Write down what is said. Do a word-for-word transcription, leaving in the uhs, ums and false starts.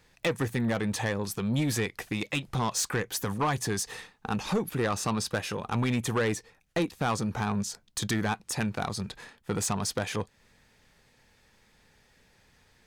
everything that entails, the music, the eight-part scripts, the writers, and hopefully our summer special, and we need to raise eight thousand pounds to do that ten thousand for the summer special.